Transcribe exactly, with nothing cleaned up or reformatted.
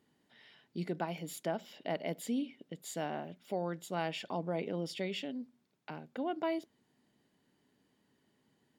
You could buy his stuff at Etsy. It's uh, forward slash Albright Illustration. Uh, go and buy his